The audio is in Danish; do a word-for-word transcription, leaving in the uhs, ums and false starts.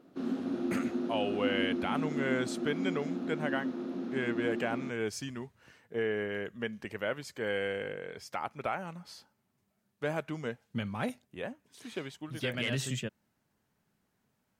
Og øh, der er nogle øh, spændende nogen den her gang, øh, vil jeg gerne øh, sige nu. Øh, men det kan være, at vi skal starte med dig, Anders. Hvad har du med? Med mig? Ja, det synes jeg, vi skulle. Det Jamen, ja, det synes jeg.